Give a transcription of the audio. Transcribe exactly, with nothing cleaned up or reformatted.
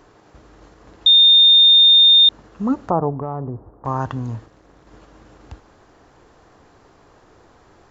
Мы поругались, парни.